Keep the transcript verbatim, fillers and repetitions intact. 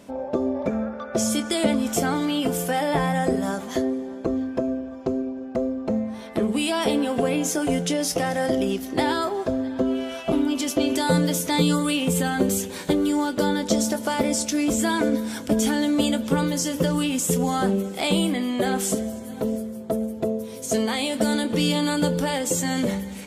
You sit there and you tell me you fell out of love, and we are in your way, so you just gotta leave now. And we just need to understand your reasons, and you are gonna justify this treason by telling me the promises that we swore ain't enough. So now you're gonna be another person.